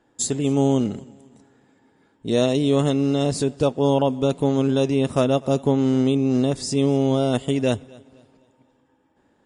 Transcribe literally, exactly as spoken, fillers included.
مسلمون. يا أيها الناس اتقوا ربكم الذي خلقكم من نفس واحدة